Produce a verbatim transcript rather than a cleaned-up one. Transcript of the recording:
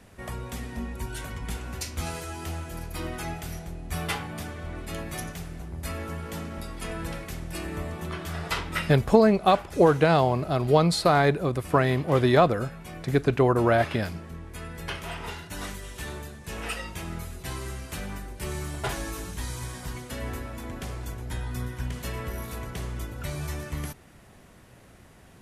And pulling up or down on one side of the frame or the other to get the door to rack in.